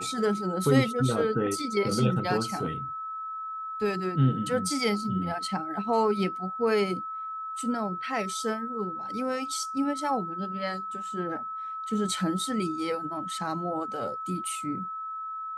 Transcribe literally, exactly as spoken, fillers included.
是的，是的，所以就会需要是对季节性比准备很较强。多水。对对对，就是嗯嗯季节性比较嗯强，然后也不会去那种太深入的吧，因为因为像我们这边就是就是城市里也有那种沙漠的地区，